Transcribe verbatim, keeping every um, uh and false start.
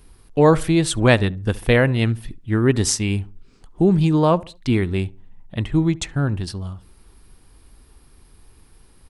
Orpheus wedded the fair nymph Eurydice, whom he loved dearly, and who returned his love.